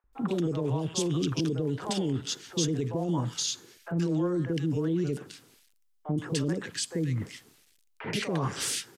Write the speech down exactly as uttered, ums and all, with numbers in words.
Going about October, going about colors, over the grass, and the world didn't believe it until the next big kick-off